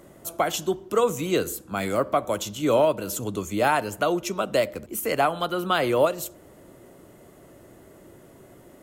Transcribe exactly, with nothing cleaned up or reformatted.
Faz parte do Provias, maior pacote de obras rodoviárias da última década, e será uma das maiores